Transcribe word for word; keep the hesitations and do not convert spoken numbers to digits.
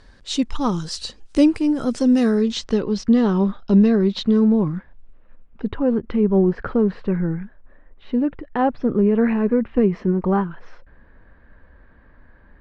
She paused, thinking of the marriage that was now a marriage no more. The toilet table was close to her. She looked absently at her haggard face in the glass.